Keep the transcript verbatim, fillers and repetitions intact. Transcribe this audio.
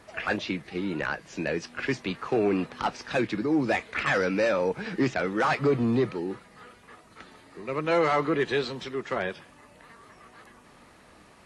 crunchy peanuts and those crispy corn puffs coated with all that caramel. It's a right good nibble. You'll never know how good it is until you try it.